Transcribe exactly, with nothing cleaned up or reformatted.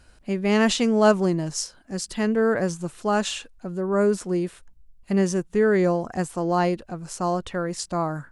a vanishing loveliness, as tender as the flush of the rose leaf and as ethereal as the light of a solitary star.